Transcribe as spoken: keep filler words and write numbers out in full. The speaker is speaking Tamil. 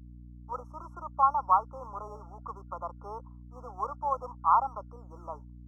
ஒரு சுறுசுறுப்பான வாழ்க்கை முறையை ஊக்குவிப்பதற்கு இது ஒருபோதும் ஆரம்பத்தில் இல்லை.